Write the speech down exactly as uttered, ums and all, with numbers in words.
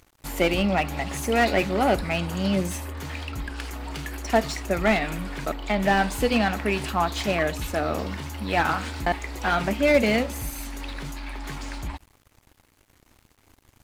sitting like next to it. Like, look, my knees touch the rim, and I'm sitting on a pretty tall chair, so yeah. Um, but here it is.